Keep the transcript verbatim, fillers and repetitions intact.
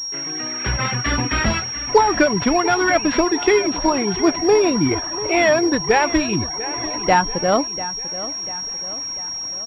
Welcome to another episode of Change Flings with me and Daffy. Daffodil. Daffodil. Daffodil.